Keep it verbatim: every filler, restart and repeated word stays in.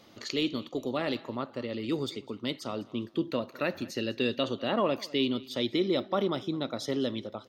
oleks leidnud kogu vajaliku materjali juhuslikult metsa alt ning tuttavad kratid selle töö tasuta ära oleks teinud, sai tellija parima hinnaga selle, mida tahtis